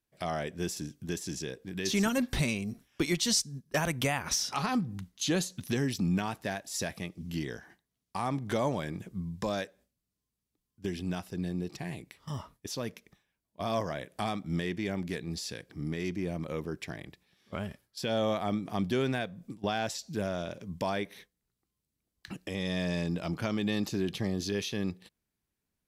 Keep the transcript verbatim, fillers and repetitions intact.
all right, this is this is it. It's, so you're not in pain, but you're just out of gas. I'm just, there's not that second gear. I'm going, but there's nothing in the tank. Huh. It's like, all right, um, maybe I'm getting sick. Maybe I'm overtrained. Right. So I'm I'm doing that last uh, bike, and I'm coming into the transition.